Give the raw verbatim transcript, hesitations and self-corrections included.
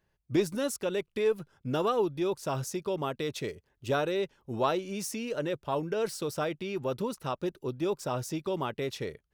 Business collective નવા ઉદ્યોગસાહસિકો માટે છે, જ્યારે વાઈઇસી અને ફાઉન્ડર્સ સોસાયટી વધુ સ્થાપિત ઉદ્યોગસાહસિકો માટે છે.